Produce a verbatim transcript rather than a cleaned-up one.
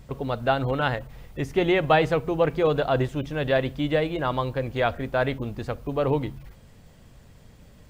को मतदान होना है। इसके लिए बाईस अक्टूबर की अधिसूचना जारी की जाएगी। नामांकन की आखिरी तारीख उनतीस अक्टूबर होगी।